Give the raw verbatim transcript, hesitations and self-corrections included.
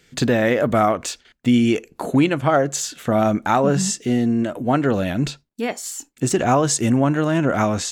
today about the Queen of Hearts from Alice mm-hmm. in Wonderland. Yes. Is it Alice in Wonderland or Alice